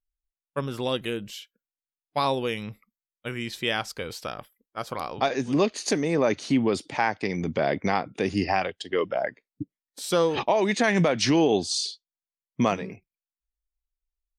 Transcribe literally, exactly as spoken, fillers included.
from his luggage following like these fiasco stuff. That's what I uh, it looked to me like he was packing the bag, not that he had a to-go bag. So oh, you're talking about Jules' money.